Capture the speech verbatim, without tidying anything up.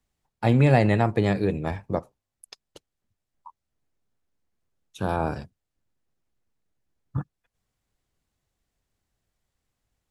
ไอ้มีอะไรแนะนำเป็นอย่างอื่นไหมแบบใช่